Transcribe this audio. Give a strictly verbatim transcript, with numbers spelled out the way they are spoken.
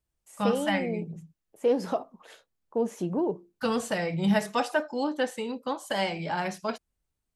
Consegue. sem, sem os óculos. Consigo? Consegue. Em resposta curta, assim, consegue. A resposta